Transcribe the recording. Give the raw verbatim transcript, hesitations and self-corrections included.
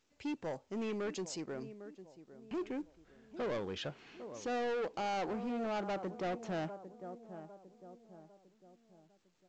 people in the emergency room. Hey, Drew. Hello, Alicia. So, uh, we're hearing a lot about the Delta.